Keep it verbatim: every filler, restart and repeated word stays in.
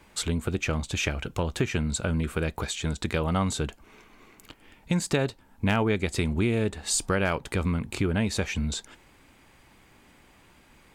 jostling for the chance to shout at politicians, only for their questions to go unanswered. Instead, now we are getting weird, spread-out government Q and A sessions,